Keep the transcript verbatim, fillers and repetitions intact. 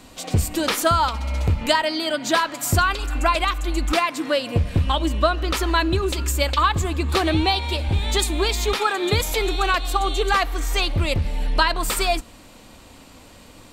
Stood tall, got a little job at Sonic right after you graduated. Always bumping to my music, said, Audra, you're gonna make it. Just wish you would've listened when I told you life was sacred. Bible says